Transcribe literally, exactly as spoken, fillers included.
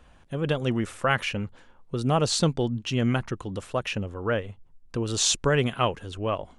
Evidently, refraction was not a simple geometrical deflection of a ray. There was a spreading out as well.